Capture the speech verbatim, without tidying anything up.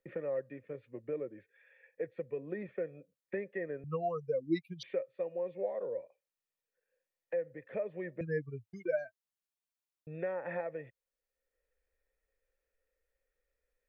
in our defensive abilities. It's a belief in thinking and knowing that we can shut someone's water off. And because we've been able to do that, not having